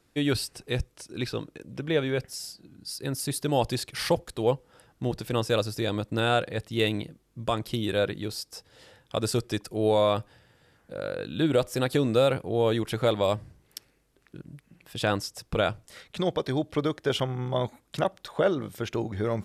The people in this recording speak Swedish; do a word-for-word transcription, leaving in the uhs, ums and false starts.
Just ett, liksom, det blev ju ett, en systematisk chock då mot det finansiella systemet när ett gäng bankirer just hade suttit och eh, lurat sina kunder och gjort sig själva förtjänst på det. Knåpat ihop produkter som man knappt själv förstod hur de